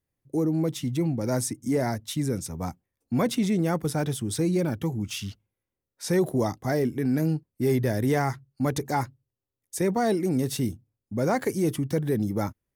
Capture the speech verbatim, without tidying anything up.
ƙorin macijin ba za su iya cizonsa ba. Macijin ya fusata sosai yana ta huci. Sai kuwa fayil ɗin nan ya yi dariya matuƙa. Sai fayil ɗin ya ce, ba za ka iya cutar da ni ba,